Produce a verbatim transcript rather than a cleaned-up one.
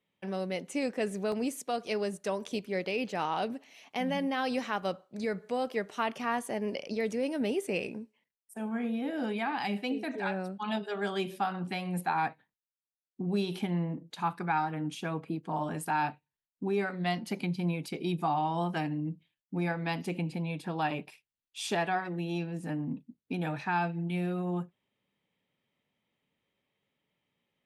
moment too, because when we spoke, it was don't keep your day job. And mm-hmm. then now you have a your book, your podcast, and you're doing amazing. So are you. Yeah, I think Thank that you. That's one of the really fun things that we can talk about and show people is that we are meant to continue to evolve, and we are meant to continue to like shed our leaves and, you know, have new